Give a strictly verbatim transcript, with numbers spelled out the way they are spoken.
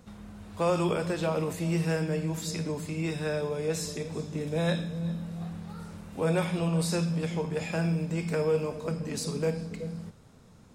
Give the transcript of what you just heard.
قالوا أتجعل فيها من يفسد فيها ويسفك الدماء ونحن نسبح بحمدك ونقدس لك